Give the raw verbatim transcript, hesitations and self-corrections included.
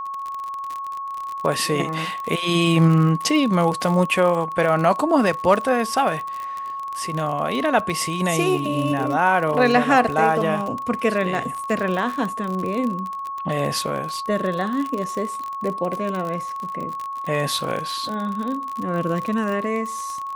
Pues sí. Eh, Y mm, sí, me gusta mucho, pero no como deporte, ¿sabes? Sino ir a la piscina y, y sí, nadar o ir a la relajarte, playa. como porque rela- Sí, te relajas también. eso es, Te relajas y haces deporte a la vez. Porque, eso es. ajá, la verdad que nadar es